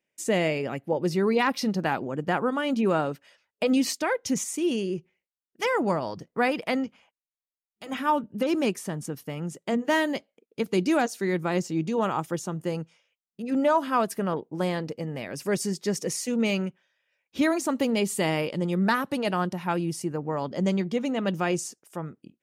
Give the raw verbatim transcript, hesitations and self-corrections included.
say? Like, what was your reaction to that? What did that remind you of? And you start to see their world, right? And and how they make sense of things. And then if they do ask for your advice or you do want to offer something, you know how it's going to land in theirs versus just assuming, hearing something they say, and then you're mapping it onto how you see the world. And then you're giving them advice from